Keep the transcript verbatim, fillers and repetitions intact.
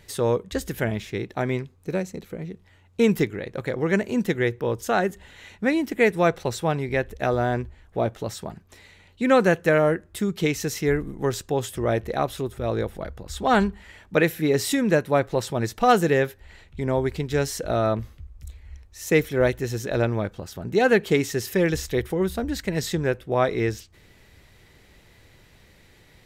So just differentiate. I mean, did I say differentiate? Integrate. Okay, we're going to integrate both sides. When you integrate y plus one, you get ln y plus one. You know that there are two cases here. We're supposed to write the absolute value of y plus one. But if we assume that y plus one is positive, you know, we can just um, safely write this as ln y plus one. The other case is fairly straightforward. So I'm just going to assume that y is